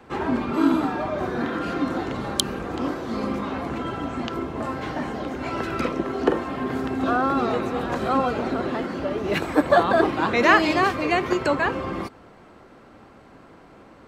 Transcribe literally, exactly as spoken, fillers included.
给他，给他，给他，可以多干。